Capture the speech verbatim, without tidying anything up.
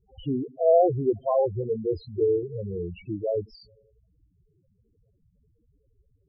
To all who would follow him in this day and age, he writes,